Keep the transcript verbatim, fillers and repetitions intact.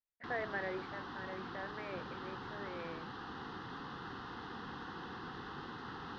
deja de maravilla- maravillarme el hecho de